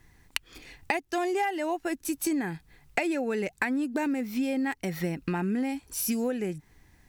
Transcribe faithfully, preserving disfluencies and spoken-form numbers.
Etɔ̃lia le woƒe titina eye wòle anyigbame vie na eve mamlɛ siwo le